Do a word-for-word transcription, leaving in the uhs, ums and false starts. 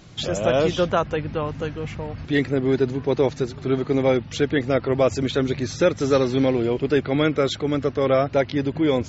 To jest taki dodatek do tego show. Piękne były te dwupłatowce, które wykonywały przepiękne akrobacje. Myślałem, że jakieś serce zaraz wymalują. Tutaj komentarz komentatora taki edukujący.